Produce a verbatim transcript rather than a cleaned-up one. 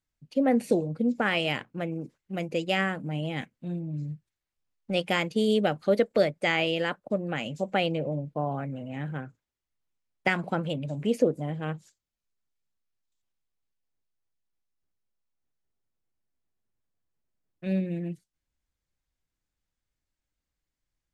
ที่มันสูงขึ้นไปอ่ะมันมันจะยากไหมอ่ะอืมในการที่แบบเขาจะเปิดใจรับคนใหม่เข้าไปในองค์กรอย่างเงี้ยค่ะตามความเห็นของพี่สุดนะคะอืม